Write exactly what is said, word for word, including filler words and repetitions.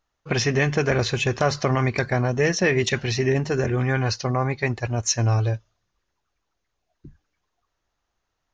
Presidente della Società Astronomica Canadese e vicepresidente dell'Unione Astronomica Internazionale.